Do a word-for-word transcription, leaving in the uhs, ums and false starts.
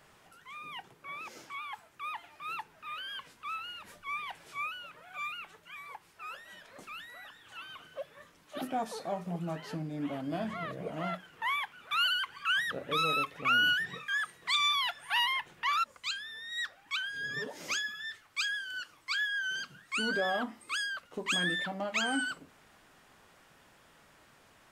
Du darfst auch noch mal zunehmen dann, ne? Ja. Da ist er, der Kleine. Du da, guck mal in die Kamera.